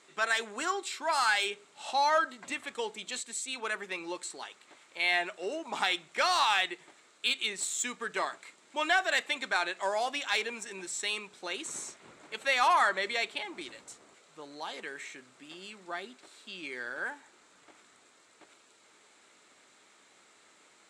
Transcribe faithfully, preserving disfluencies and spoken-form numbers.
But I will try hard difficulty just to see what everything looks like. And oh my god, it is super dark. Well, now that I think about it, are all the items in the same place? If they are, maybe I can beat it. The lighter should be right here.